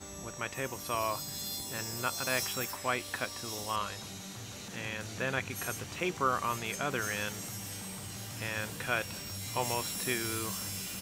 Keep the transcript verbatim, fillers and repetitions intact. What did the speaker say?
with my table saw and not actually quite cut to the line. And then I could cut the taper on the other end and cut almost to